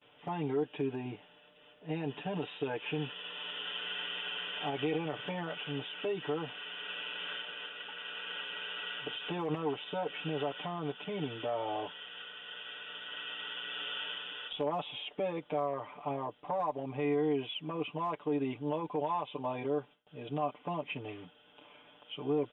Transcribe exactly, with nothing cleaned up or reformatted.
finger to the antenna section, I get interference from the speaker, but still no reception as I turn the tuning dial. So I suspect our, our problem here is most likely the local oscillator is not functioning. So we'll